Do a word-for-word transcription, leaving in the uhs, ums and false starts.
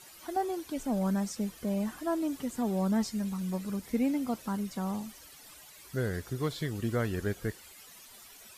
하나님께서 원하실 때 하나님께서 원하시는 방법으로 드리는 것 말이죠. 네, 그것이 우리가 예배 때